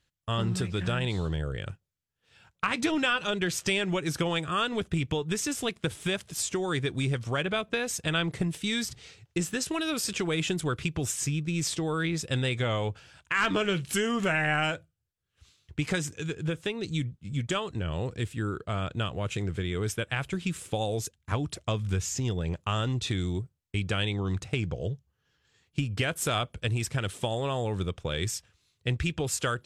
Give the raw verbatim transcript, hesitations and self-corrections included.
onto oh the gosh. dining room area. I do not understand what is going on with people. This is like the fifth story that we have read about this, and I'm confused. Is this one of those situations where people see these stories and they go, I'm going to do that? Because the, the thing that you you don't know, if you're uh, not watching the video, is that after he falls out of the ceiling onto a dining room table, he gets up and he's kind of fallen all over the place, and people start